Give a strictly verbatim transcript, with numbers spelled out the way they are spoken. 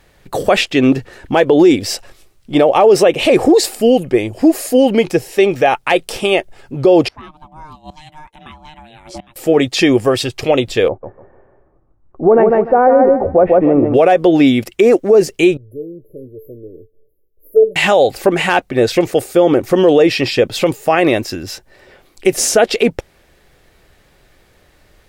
questioned my beliefs. You know, I was like, hey, who's fooled me? Who fooled me to think that I can't go travel the world later in my later years? forty-two versus twenty-two. When I started questioning what I believed, it was a game changer for me. From health, from happiness, from fulfillment, from relationships, from finances. It's such a